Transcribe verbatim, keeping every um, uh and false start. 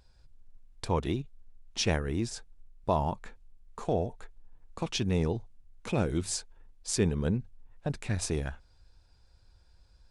toddy, cherries, bark, cork, cochineal, cloves, cinnamon, and cassia.